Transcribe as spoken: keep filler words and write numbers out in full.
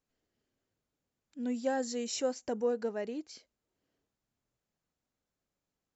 ну я же еще с тобой говорить